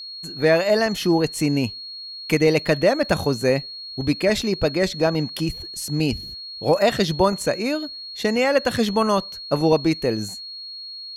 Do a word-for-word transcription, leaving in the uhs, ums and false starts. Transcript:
והראה להם שהוא רציני. כדי לקדם את החוזה, הוא ביקש להיפגש גם עם כית סמית, רואה חשבון צעיר שניהל את החשבונות עבור הביטלס.